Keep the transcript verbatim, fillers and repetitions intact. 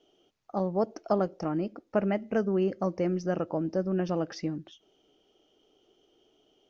El vot electrònic permet reduir el temps de recompte d'unes eleccions.